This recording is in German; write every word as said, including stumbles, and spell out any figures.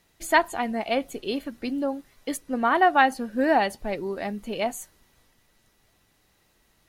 Der Durchsatz einer L T E-Verbindung ist normalerweise höher als bei U M T S.